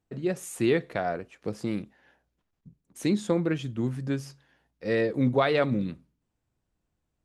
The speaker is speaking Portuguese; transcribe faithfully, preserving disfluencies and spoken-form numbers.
Poderia ser, cara, tipo assim, sem sombras de dúvidas, é, um Guaiamum.